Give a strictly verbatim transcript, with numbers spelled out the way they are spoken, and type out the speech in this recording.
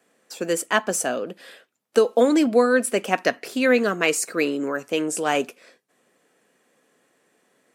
for this episode, the only words that kept appearing on my screen were things like